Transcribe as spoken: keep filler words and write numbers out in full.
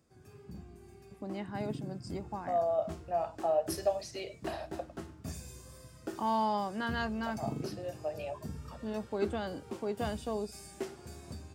虎年还有什么计划呀？呃，那呃，吃东西。哦，那那那吃和年，是回转回转寿司。